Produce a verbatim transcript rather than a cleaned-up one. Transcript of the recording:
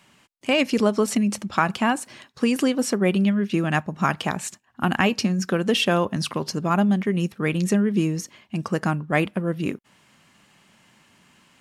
Hey, if you love listening to the podcast, please leave us a rating and review on Apple Podcasts. On iTunes, go to the show and scroll to the bottom underneath ratings and reviews and click on Write a Review.